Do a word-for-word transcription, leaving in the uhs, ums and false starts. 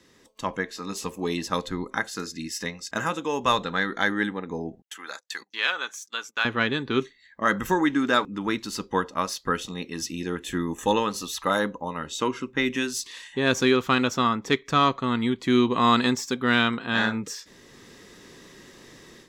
topics, a list of ways how to access these things and how to go about them. I, I really want to go through that too. Yeah, let's let's dive right into it. All right, before we do that, the way to support us personally is either to follow and subscribe on our social pages. Yeah, so you'll find us on TikTok, on YouTube, on Instagram, and... and